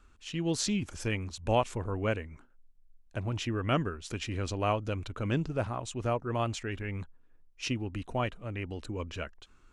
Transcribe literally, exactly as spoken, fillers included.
She will see the things bought for her wedding, and when she remembers that she has allowed them to come into the house without remonstrating, she will be quite unable to object.